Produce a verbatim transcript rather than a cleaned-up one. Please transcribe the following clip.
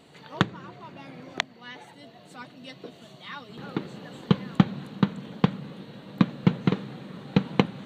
Oh, I thought back and forth blasted so I can get the finale. Oh,